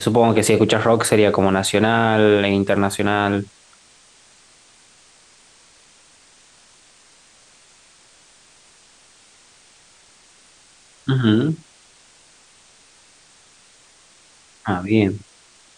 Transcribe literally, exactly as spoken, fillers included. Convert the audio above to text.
Supongo que si escuchas rock sería como nacional e internacional. Ujú. Ah, bien.